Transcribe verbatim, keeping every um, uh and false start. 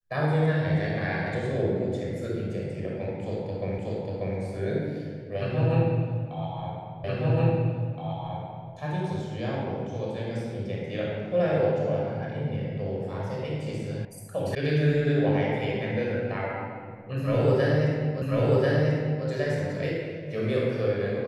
到现在还在打，就是我目前视频剪辑的工作的工作的公司，然后啊、然后啊、他就只需要我做这个视频剪辑了。后来我做了大概一年多，我发现诶，其实对对对对对，我还可以 handle 得到。然后嗯哼，我在那边，然后我在那边，我就在想说，诶，有没有可能